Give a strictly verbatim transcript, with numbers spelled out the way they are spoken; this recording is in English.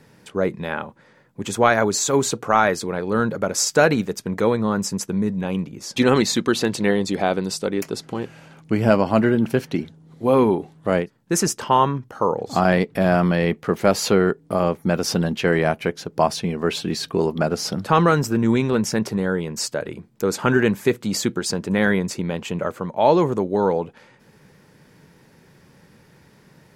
right now, which is why I was so surprised when I learned about a study that's been going on since the mid nineties. Do you know how many supercentenarians you have in the study at this point? We have one hundred fifty. Whoa. Right. This is Tom Perls. I am a professor of medicine and geriatrics at Boston University School of Medicine. Tom runs the New England Centenarian Study. Those one hundred fifty supercentenarians he mentioned are from all over the world.